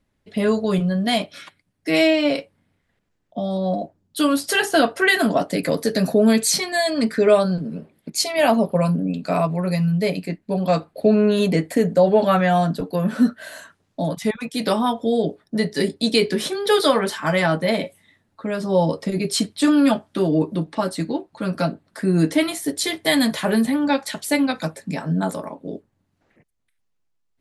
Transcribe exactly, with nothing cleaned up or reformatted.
배우고 있는데 꽤 어, 좀 스트레스가 풀리는 것 같아. 이게 어쨌든 공을 치는 그런 취미라서 그런가 모르겠는데, 이게 뭔가 공이 네트 넘어가면 조금, 어, 재밌기도 하고, 근데 또 이게 또 힘 조절을 잘해야 돼. 그래서 되게 집중력도 높아지고, 그러니까 그 테니스 칠 때는 다른 생각, 잡생각 같은 게 안 나더라고.